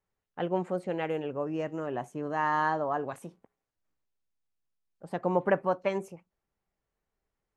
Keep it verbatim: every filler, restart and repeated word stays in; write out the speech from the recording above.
algún funcionario en el gobierno de la ciudad o algo así. O sea, como prepotencia.